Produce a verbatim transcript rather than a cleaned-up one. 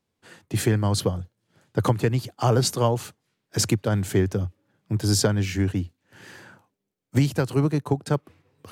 die Filmauswahl. Da kommt ja nicht alles drauf. Es gibt einen Filter und das ist eine Jury. Wie ich da drüber geguckt habe,